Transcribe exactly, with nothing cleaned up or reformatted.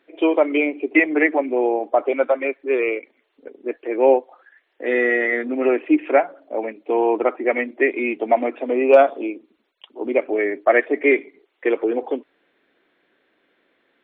Esto también en septiembre, cuando Patena también se despegó eh, el número de cifras, aumentó drásticamente y tomamos esta medida y, pues mira, pues parece que, que lo pudimos controlar.